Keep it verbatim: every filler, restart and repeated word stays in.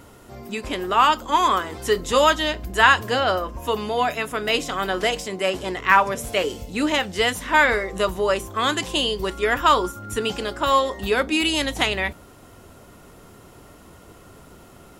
You can log on to georgia dot gov for more information on Election Day in our state. You have just heard the voice on the King with your host, Tamika Nicole, your beauty entertainer.